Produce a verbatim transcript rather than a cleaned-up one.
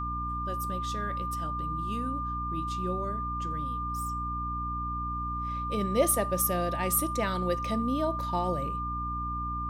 Let's make sure it's helping you reach your dreams. In this episode, I sit down with Camille Cawley.